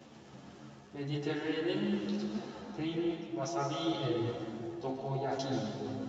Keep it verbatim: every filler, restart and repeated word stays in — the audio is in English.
Mediterranean thing, wasabi and takoyaki.